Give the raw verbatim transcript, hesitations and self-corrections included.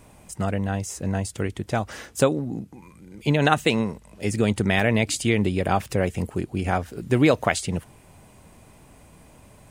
It's not a nice a nice story to tell. So, you know, nothing is going to matter next year and the year after. I think we, we have the real question of